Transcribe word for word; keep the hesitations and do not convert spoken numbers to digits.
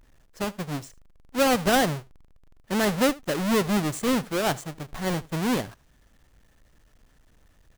Socrates, well done, and I hope that you will do the same for us at the Panathenea.